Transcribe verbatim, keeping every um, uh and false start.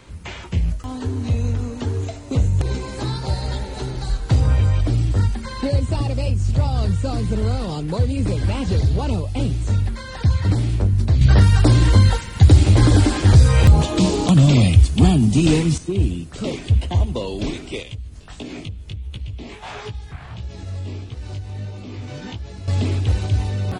You're inside of eight strong songs in a row on More Music Magic one oh eight. one oh eight, Run D M C, Coke Combo Weekend.